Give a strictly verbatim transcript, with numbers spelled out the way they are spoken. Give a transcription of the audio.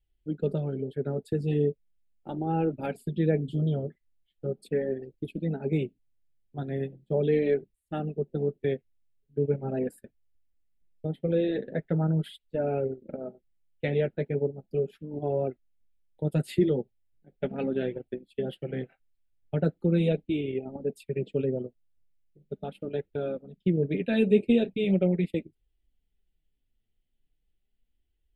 অভিজ্ঞতা হইলো সেটা হচ্ছে যে আমার ভার্সিটির এক জুনিয়র হচ্ছে কিছুদিন আগেই মানে জলে স্নান করতে করতে ডুবে মারা গেছে। তো আসলে একটা মানুষ যার ক্যারিয়ারটা কেবলমাত্র শুরু হওয়ার কথা ছিল একটা ভালো জায়গাতে, সে আসলে হঠাৎ করেই আর কি আমাদের ছেড়ে চলে গেল। এটা তো আসলে একটা মানে কি বলবো, এটা দেখেই আর কি মোটামুটি সে